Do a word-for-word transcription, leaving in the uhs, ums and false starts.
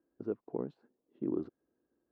as of course she was